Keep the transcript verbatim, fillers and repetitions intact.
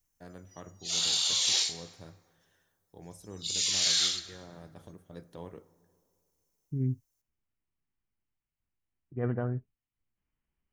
إعلان حرب وبدأت تفقد قوتها، ومصر والبلاد العربية دخلوا في حالة طوارئ. مم. جامد أوي.